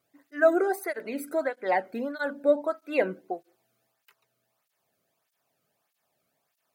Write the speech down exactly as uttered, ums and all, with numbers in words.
logró ser disco de platino al poco tiempo.